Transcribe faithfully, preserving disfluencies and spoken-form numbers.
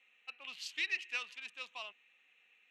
pelos filisteus, os filisteus falando,